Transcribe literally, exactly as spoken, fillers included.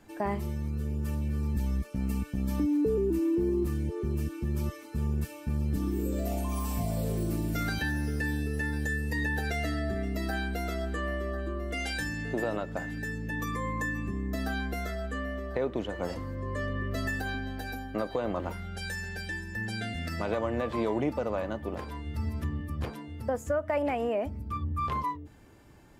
काय? तुझा नकार. ठेव तुझ्याकडे. नकोय मला. माझ्या म्हणण्याची एवढी पर्वा आहे ना तुला? तसं काही नाहीये.